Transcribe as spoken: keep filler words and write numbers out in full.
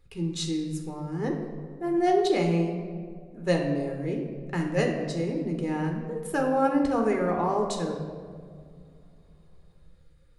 can choose one, and then Jane, then Mary, and then Jane again, and so on until they are all chosen.